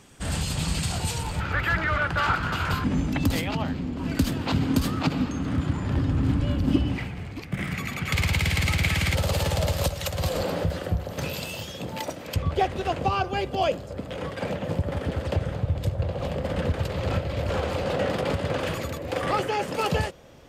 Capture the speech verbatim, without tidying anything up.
Begin your attack! Stay alert. Get to the far waypoint! Hostile spotted!